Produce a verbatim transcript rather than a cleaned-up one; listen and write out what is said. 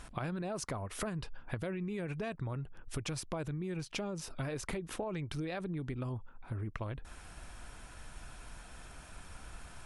I am an Elscout friend. I very near that one, for just by the merest chance I escaped falling to the avenue below, I replied.